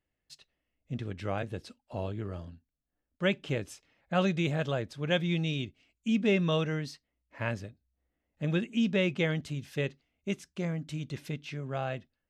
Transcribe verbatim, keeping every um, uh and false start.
into a drive that's all your own. Brake kits, L E D headlights, whatever you need, eBay Motors has it. And with eBay Guaranteed Fit, it's guaranteed to fit your ride